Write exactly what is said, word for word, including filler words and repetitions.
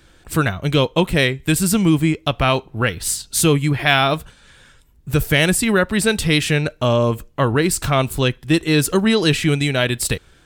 for now and go, okay, this is a movie about race. So you have the fantasy representation of a race conflict that is a real issue in the United States.